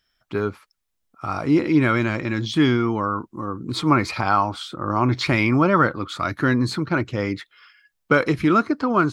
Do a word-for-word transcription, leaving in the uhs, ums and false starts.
uh, you, you know, in a in a zoo or or in somebody's house or on a chain, whatever it looks like, or in some kind of cage. But if you look at the ones